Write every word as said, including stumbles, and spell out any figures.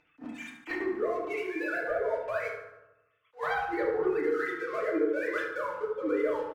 Rocky, then I got all fight. Well, I see a really good reason why I'm defending myself with somebody else.